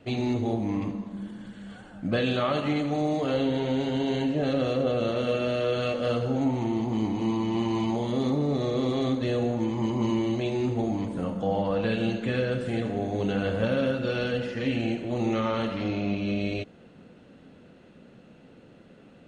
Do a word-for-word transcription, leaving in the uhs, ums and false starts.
منهم بل عجبوا أن جاءهم منذر منهم فقال الكافرون هذا شيء عجيب